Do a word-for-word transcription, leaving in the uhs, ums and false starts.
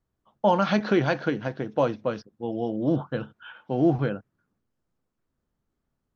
哦，那还可以，还可以，还可以，不好意思，不好意思，我我误会了，我误会了。